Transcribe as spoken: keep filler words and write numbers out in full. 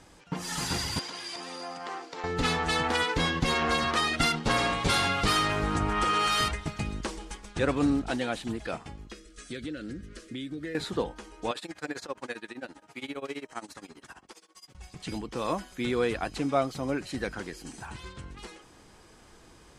여러분 안녕하십니까? 여기는 미국의 수도 워싱턴에서 보내드리는 브이오에이 방송입니다. 지금부터 브이오에이 아침 방송을 시작하겠습니다.